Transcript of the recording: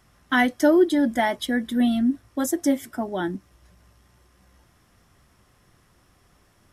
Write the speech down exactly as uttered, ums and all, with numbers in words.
I told you that your dream was a difficult one.